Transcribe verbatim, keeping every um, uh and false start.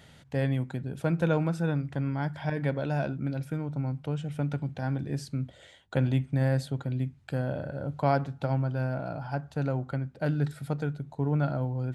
تاني وكده. فانت لو مثلا كان معاك حاجة بقالها من ألفين وتمنتاشر، فانت كنت عامل اسم، كان ليك ناس وكان ليك آه، قاعدة عملاء، حتى لو كانت قلت في فترة الكورونا او